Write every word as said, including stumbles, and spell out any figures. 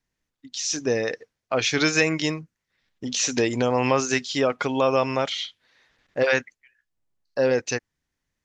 İkisi de aşırı zengin. İkisi de inanılmaz zeki, akıllı adamlar. Evet, evet.